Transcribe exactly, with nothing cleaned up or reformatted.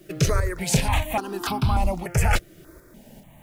The dryer, he's hot. Find him in cold miner with top.